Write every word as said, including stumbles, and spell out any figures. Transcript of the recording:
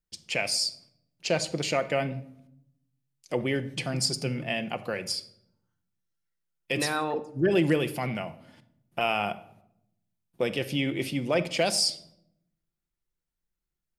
chess. Chess with a shotgun, a weird turn system, and upgrades. It's now, really, really fun though. Uh, like if you if you like chess,